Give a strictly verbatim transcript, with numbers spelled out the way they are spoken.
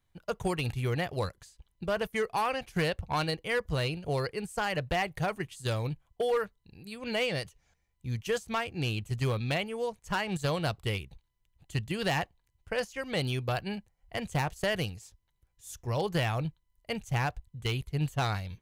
according to your networks. But if you're on a trip, on an airplane, or inside a bad coverage zone, or you name it, you just might need to do a manual time zone update. To do that, press your menu button and tap Settings. Scroll down and tap Date and Time.